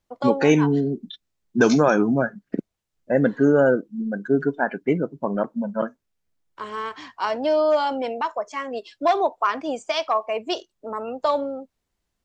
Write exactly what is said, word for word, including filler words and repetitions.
Một Tu á cái hả? đúng rồi, đúng rồi. Đấy, mình cứ mình cứ cứ pha trực tiếp vào cái phần đó của mình thôi. À, à như ờ, miền Bắc của Trang thì mỗi một quán thì sẽ có cái vị mắm tôm